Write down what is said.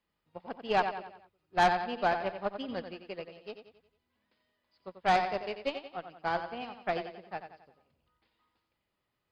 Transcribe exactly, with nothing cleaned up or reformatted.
बहुत ही आप लाजमी बात है, बहुत ही मजे के लगेंगे। इसको फ्राई कर लेते हैं और निकालते हैं और फ्राई के साथ इसको